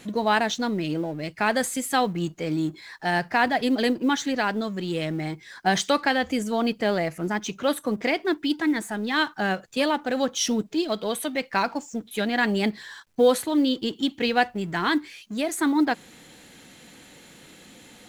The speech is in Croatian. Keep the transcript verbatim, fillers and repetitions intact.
odgovaraš na mailove, kada si sa obitelji, kada imaš li radno vrijeme, što kada ti zvoni telefon. Znači, kroz konkretna pitanja sam ja htjela prvo čuti od osobe kako funkcionira njen poslovni i, i privatni dan, jer sam onda